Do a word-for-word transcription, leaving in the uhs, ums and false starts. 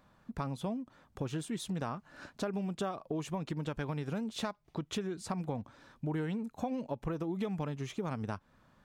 방송 보실 수 있습니다. 짧은 문자 오십 원, 긴 문자 백 원이들은 샵 구칠삼공, 무료인 콩 어플에도 의견 보내주시기 바랍니다.